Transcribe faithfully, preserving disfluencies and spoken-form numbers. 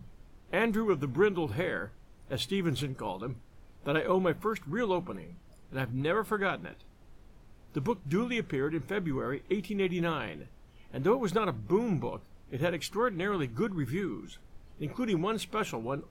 Andrew of the brindled hair, as Stevenson called him, that I owe my first real opening, and I've never forgotten it. The book duly appeared in February eighteen eighty-nine, and though it was not a boom book, it had extraordinarily good reviews, including one special one